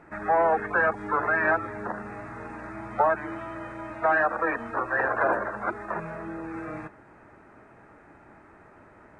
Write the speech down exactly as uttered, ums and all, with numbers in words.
Small step for man, one giant leap for mankind.